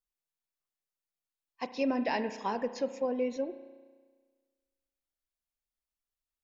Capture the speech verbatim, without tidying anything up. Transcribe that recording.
Hat jemand eine Frage zur Vorlesung?